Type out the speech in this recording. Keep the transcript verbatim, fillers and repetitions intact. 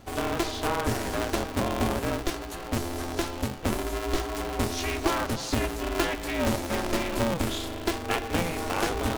She was sitting there, and he looks at me, I'm a